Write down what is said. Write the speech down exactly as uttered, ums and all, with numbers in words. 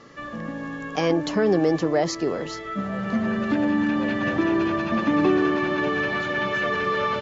and turn them into rescuers.